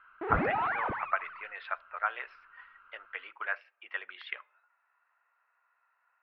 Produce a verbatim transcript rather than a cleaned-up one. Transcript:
Apariciones actorales en películas y televisión.